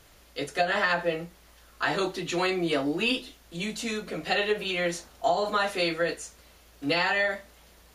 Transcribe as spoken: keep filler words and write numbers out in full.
It's gonna happen. I hope to join the elite YouTube competitive eaters, all of my favorites, Natter,